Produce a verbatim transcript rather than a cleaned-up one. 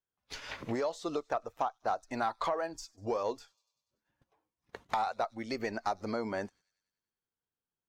We also looked at the fact that in our current world uh, that we live in at the moment,